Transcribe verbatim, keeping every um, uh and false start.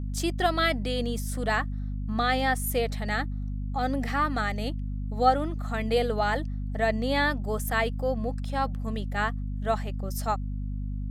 चित्रमा डेनी सुरा, माया सेठना, अनघा माने, वरुण खण्डेलवाल र नेहा गोसाईको मुख्य भूमिका रहेको छ।